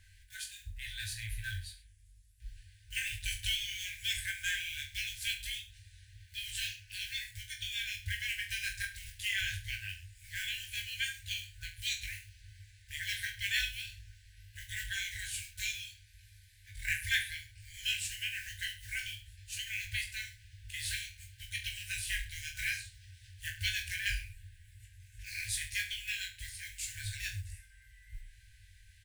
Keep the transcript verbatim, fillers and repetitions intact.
en las semifinales. Bueno, esto es todo al margen del baloncesto. Vamos a hablar un poquito de la primera mitad de este Turquía-España. Quedamos de momento de cuatro. Miguel Ángel Paniagua, yo creo que el resultado refleja más o menos lo que ha ocurrido sobre la pista, quizá un poquito más de acierto de tres, y España estaría asistiendo a una actuación sobresaliente.